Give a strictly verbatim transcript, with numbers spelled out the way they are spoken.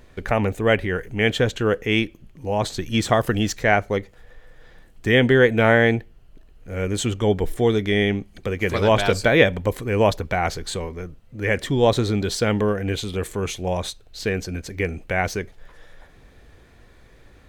the common thread here. Manchester at eight, lost to East Hartford and East Catholic. Danbury at nine. Uh, this was goal before the game, but again, before they lost Bassick. to yeah, but before, they lost to Bassick. So the, they had two losses in December, and this is their first loss since, and it's again Bassick.